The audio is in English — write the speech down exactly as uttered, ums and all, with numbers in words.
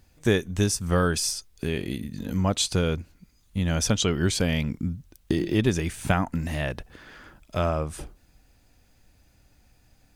that this verse, uh, much to, you know, essentially what you're saying, it is a fountainhead of